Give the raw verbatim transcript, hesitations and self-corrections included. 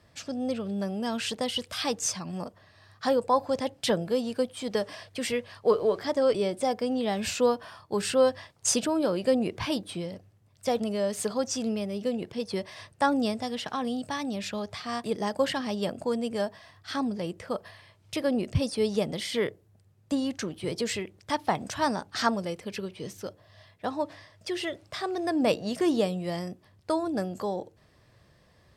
出的那种能量实在是太强了。还有包括他整个一个剧的，就是我我开头也在跟依然说，我说其中有一个女配角，在那个死后记里面的一个女配角，当年大概是二零一八年的时候，她也来过上海演过那个哈姆雷特。这个女配角演的是第一主角，就是她反串了哈姆雷特这个角色。然后就是他们的每一个演员都能够